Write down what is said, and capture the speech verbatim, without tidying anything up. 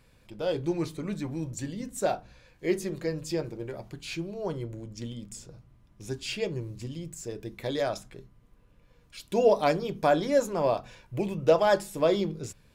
Да, и думаю, что люди будут делиться этим контентом. Я говорю, а почему они будут делиться? Зачем им делиться этой коляской? Что они полезного будут давать своим